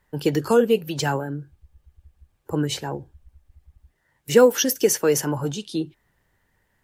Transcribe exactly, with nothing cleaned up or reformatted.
kiedykolwiek widziałem, pomyślał. Wziął wszystkie swoje samochodziki